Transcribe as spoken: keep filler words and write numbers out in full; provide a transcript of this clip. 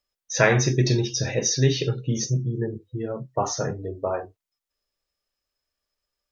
Seien Sie bitte nicht so hässlich und gießen ihnen hier Wasser in den Wein.